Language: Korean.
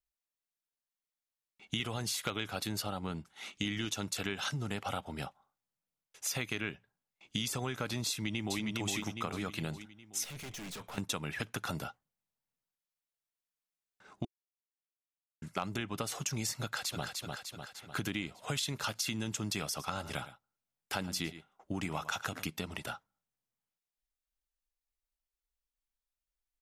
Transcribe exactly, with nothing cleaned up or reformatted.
이러한 시각을 가진 사람은 인류 전체를 한눈에 바라보며 세계를 이성을 가진 시민이 모인 도시국가로 여기는 세계주의적 관점을 획득한다. 남들보다 소중히 생각하지만 그들이 훨씬 가치 있는 존재여서가 아니라 단지 우리와 가깝기 때문이다.